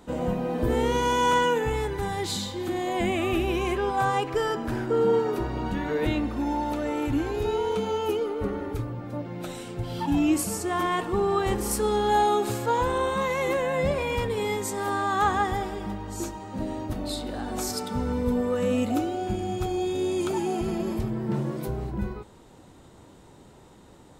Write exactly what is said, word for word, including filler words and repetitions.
There in the shade, like a cool drink waiting, he sat with slow fire in his eyes, just waiting.